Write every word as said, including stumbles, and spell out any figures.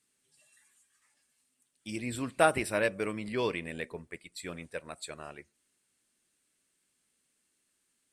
I risultati sarebbero migliori nelle competizioni internazionali.